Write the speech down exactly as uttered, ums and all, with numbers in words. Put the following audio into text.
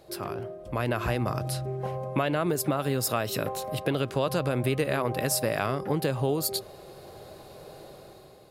Meine Heimat. Mein Name ist Marius Reichert. Ich bin Reporter beim W D R und S W R und der Host